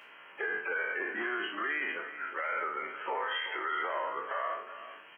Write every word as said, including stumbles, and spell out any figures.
It, uh, it used reason rather than force to resolve the problem.